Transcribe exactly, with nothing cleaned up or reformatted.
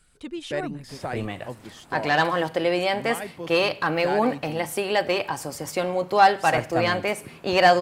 Primero, aclaramos a los televidentes que AMEGUN es la sigla de Asociación Mutual para Estudiantes y Graduados.